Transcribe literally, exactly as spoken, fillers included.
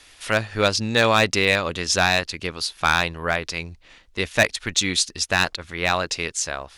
who has no idea or desire to give us fine writing, the effect produced is that of reality itself.